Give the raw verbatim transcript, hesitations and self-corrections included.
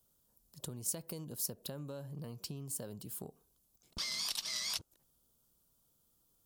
the twenty-second of September nineteen seventy-four.